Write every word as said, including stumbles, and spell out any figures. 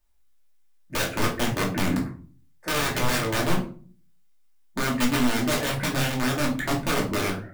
That's what people do. Further to nine eleven, we're beginning to get after nine eleven people that